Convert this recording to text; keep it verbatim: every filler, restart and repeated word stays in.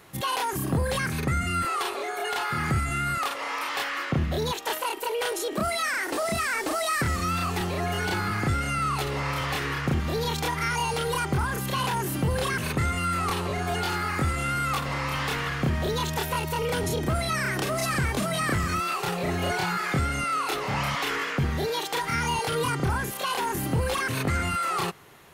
I niech to serce ludzi buja, buja, buja. I niech to alleluja Polskę rozbuja. I niech to serce ludzi buja, buja, buja. I niech to alleluja Polskę rozbuja.